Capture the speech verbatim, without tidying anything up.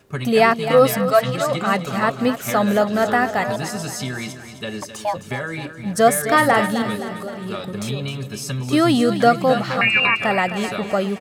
क्लियाक्रोस गहिरो आध्यात्मिक संलग्नताका जसका लागि त्यो युद्धको भावका लागि उपयुक्त